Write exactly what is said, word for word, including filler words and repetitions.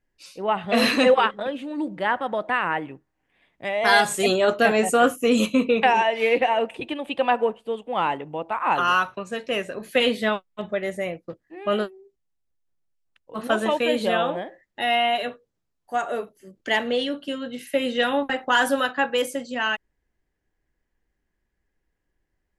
Eu arranjo, eu arranjo um lugar pra botar alho. É, Ah, sim, eu também sou assim. alho, o que que não fica mais gostoso com alho? Bota alho. Ah, com certeza. O feijão, por exemplo. Quando eu Hum, vou não fazer só o feijão, feijão, né? é, eu, para meio quilo de feijão vai quase uma cabeça de alho.